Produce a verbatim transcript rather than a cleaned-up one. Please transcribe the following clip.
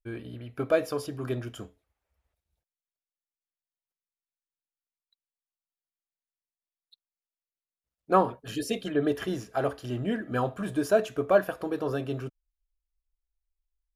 Euh, il, il peut pas être sensible au genjutsu. Non, je sais qu'il le maîtrise alors qu'il est nul, mais en plus de ça, tu peux pas le faire tomber dans un genjutsu.